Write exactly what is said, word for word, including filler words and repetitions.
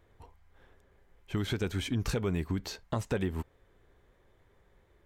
Je vous souhaite à tous une très bonne écoute. Installez-vous.